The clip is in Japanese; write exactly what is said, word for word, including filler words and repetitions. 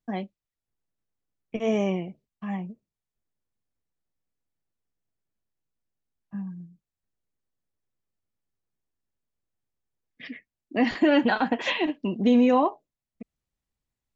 はい。ええ、はい。うん。な微妙。